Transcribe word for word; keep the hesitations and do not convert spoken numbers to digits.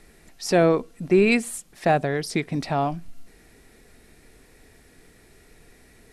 So these feathers, you can tell,